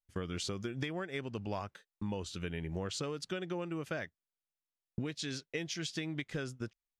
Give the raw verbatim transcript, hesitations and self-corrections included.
further. So they weren't able to block most of it anymore. So it's going to go into effect, which is interesting because the